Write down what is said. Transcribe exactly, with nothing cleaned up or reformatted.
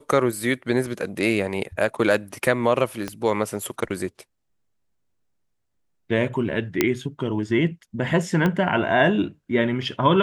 السكر والزيوت بنسبة قد ايه؟ يعني اكل قد كام مرة في الاسبوع مثلا سكر وزيت؟ تاكل قد ايه سكر وزيت؟ بحس ان انت على الاقل، يعني مش هقول